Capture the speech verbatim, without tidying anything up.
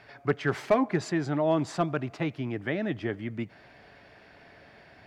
but your focus isn't on somebody taking advantage of you.